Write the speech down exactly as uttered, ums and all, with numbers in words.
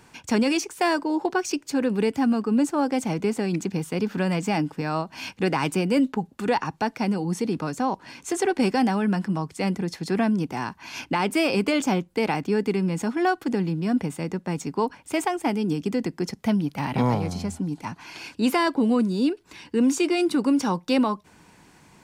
저녁에 식사하고 호박식초를 물에 타 먹으면 소화가 잘 돼서인지 뱃살이 불어나지 않고요. 그리고 낮에는 복부를 압박하는 옷을 입어서 스스로 배가 나올 만큼 먹지 않도록 조절합니다. 낮에 애들 잘 때 라디오 들으면서 훌라후프 돌리면 뱃살도 빠지고 세상 사는 얘기도 듣고 좋답니다. 라고 어. 알려주셨습니다. 이사공오 님, 음식은 조금 적게 먹